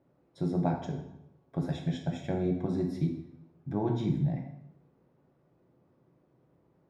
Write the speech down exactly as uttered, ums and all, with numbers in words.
co zobaczył, poza śmiesznością jej pozycji, było dziwne.